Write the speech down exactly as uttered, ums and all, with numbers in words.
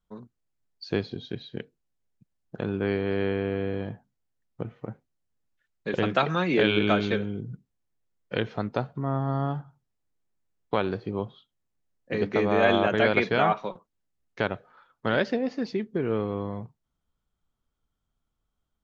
Sí, sí, sí, sí. El de... ¿Cuál fue? El El, que- fantasma y el caballero. el, el fantasma... ¿Cuál decís vos? ¿El que El que te da el estaba arriba de la ataque para ciudad? abajo. Claro. Bueno, ese, ese sí, pero...